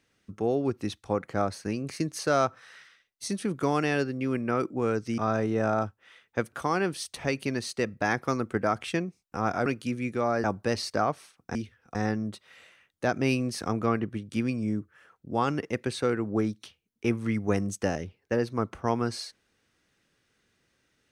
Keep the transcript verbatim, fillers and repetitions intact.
ball with this podcast thing since uh since we've gone out of the new and noteworthy. I uh have kind of taken a step back on the production. Uh, I want to give you guys our best stuff, and that means I'm going to be giving you one episode a week every Wednesday. That is my promise.